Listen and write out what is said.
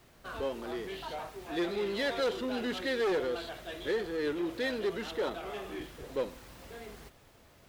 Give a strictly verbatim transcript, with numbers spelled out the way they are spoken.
Bon, allez. Les muñecas son busquederas. ¿Eh? El utén de buscar. Bon.